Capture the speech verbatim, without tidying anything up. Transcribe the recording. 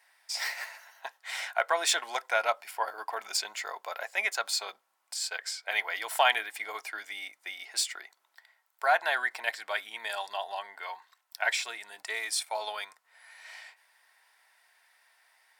I probably should have looked that up before I recorded this intro, but I think it's episode six. Anyway, you'll find it if you go through the, the history. Brad and I reconnected by email not long ago, actually in the days following